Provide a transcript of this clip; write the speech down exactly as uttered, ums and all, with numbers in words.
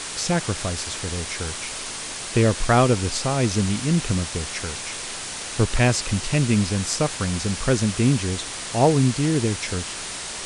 sacrifices for their church. They are proud of the size and the income of their church. Her past contendings and sufferings and present dangers all endear their church